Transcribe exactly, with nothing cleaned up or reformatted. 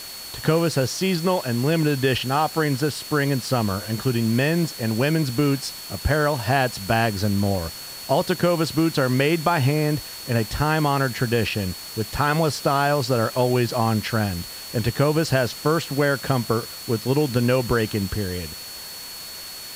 Tecovas has seasonal and limited edition offerings this spring and summer, including men's and women's boots, apparel, hats, bags, and more. All Tecovas boots are made by hand in a time-honored tradition with timeless styles that are always on trend. And Tecovas has first wear comfort with little to no break-in period.